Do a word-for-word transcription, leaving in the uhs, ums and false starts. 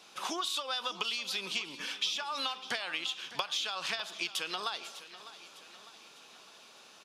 whosoever believes in him shall not perish, but shall have eternal life.